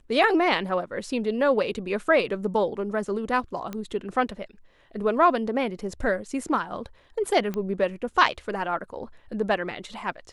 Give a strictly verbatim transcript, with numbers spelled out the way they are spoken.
The young man, however, seemed in no way to be afraid of the bold and resolute outlaw who stood in front of him, and when Robin demanded his purse he smiled, and said it would be better to fight for that article, and the better man should have it.